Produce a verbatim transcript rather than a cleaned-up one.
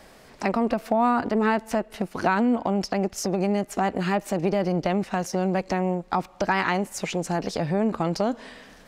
Dann kommt er vor dem Halbzeitpfiff ran und dann gibt es zu Beginn der zweiten Halbzeit wieder den Dämpfer, als Nürnberg dann auf drei eins zwischenzeitlich erhöhen konnte.